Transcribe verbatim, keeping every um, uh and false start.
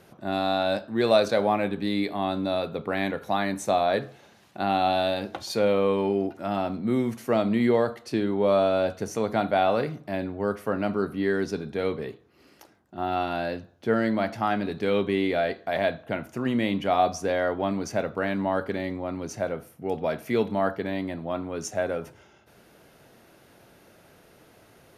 Uh, realized I wanted to be on the, the brand or client side. Uh, so um, moved from New York to, uh, to Silicon Valley and worked for a number of years at Adobe. Uh, during my time at Adobe, I, I had kind of three main jobs there. One was head of brand marketing, one was head of worldwide field marketing, and one was head of